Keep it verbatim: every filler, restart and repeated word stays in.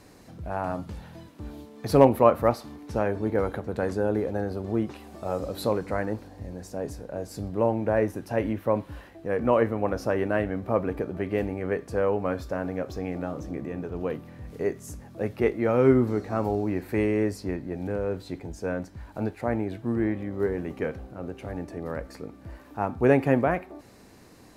Um, it's a long flight for us, so we go a couple of days early, and then there's a week of, of solid training in the States. Uh, some long days that take you from, you know, not even want to say your name in public at the beginning of it to almost standing up singing and dancing at the end of the week. It's, they get you overcome all your fears, your, your nerves, your concerns, and the training is really, really good, and the training team are excellent. Um, we then came back,